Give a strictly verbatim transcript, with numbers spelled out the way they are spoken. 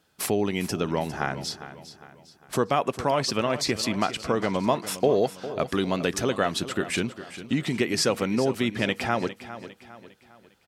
falling into the wrong hands. For about the price of an I T F C Match program a month or a Blue Monday Telegram subscription, you can get yourself a NordVPN account with